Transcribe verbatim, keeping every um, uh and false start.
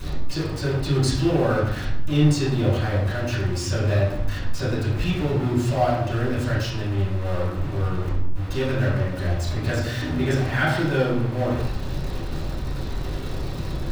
to, to, to explore into the Ohio country, so that so that the people who fought during the French and Indian War were given their land grants, because because after the war.